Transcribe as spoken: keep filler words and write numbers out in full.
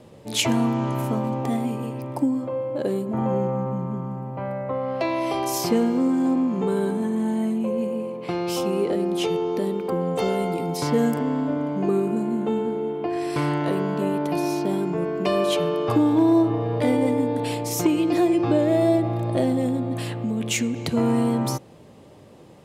trong vòng tay của anh. Sớm mai khi anh chợt tan cùng với những giấc mơ, anh đi thật xa một nơi chẳng có em. Xin hãy bên em một chút thôi em.